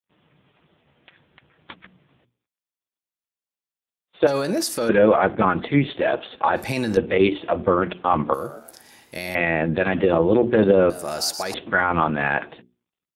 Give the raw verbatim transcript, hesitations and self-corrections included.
So in this photo, I've gone two steps. I painted the base a burnt umber, and then I did a little bit of uh, spice brown on that.